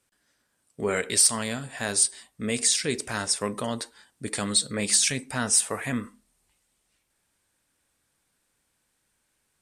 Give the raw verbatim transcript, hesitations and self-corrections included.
Where Isaiah has "make straight paths for God" becomes "make straight paths for him".